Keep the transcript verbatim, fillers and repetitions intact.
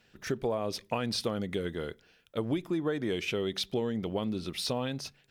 Triple R's Einstein A Go-Go, a weekly radio show exploring the wonders of science,